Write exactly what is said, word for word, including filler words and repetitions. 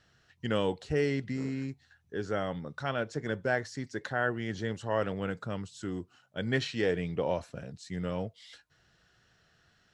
You know, K D is um kind of taking a back seat to Kyrie and James Harden when it comes to initiating the offense, you know.